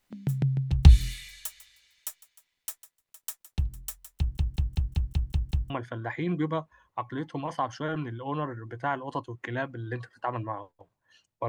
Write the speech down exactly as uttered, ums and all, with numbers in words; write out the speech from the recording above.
هم الفلاحين بيبقى عقليتهم أصعب شوية من الأونر بتاع القطط والكلاب اللي أنت بتتعامل معاهم.